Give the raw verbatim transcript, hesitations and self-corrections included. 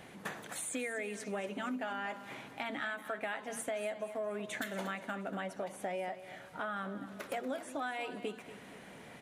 series, Waiting on God, and I forgot to say it before we turn to the mic on, but might as well say it. Um, it looks like because